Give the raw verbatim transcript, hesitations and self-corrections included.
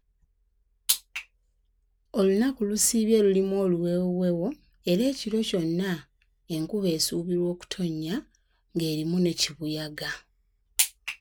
Olunaku lusiibye lulimu oluwewowewo era ekiro kyonna enkuba esuubirwa okutonnya ng'erimu ne kibuyaga.